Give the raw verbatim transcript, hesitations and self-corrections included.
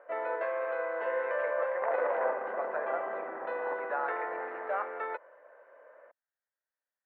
che in qualche modo ti fa stare tranquillo, ti dà credibilità